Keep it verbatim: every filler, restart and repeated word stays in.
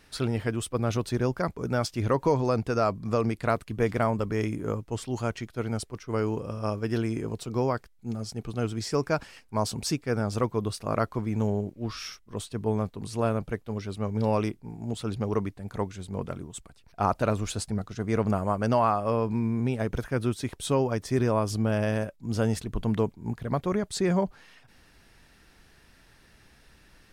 Chceli nechať uspať nášho Cyrilka po jedenástich rokoch, len teda veľmi krátky background, aby jej poslucháči, ktorí nás počúvajú, vedeli o co go, ak nás nepoznajú z vysielka. Mal som psíka, jedenásť rokov, dostal rakovinu, už proste bol na tom zlé, napriek tomu, že sme ho milovali, museli sme urobiť ten krok, že sme ho dali uspať. A teraz už sa s tým akože vyrovnávame. No a my aj predchádzajúcich psov, aj Cyrila sme zaniesli potom do krematória psieho.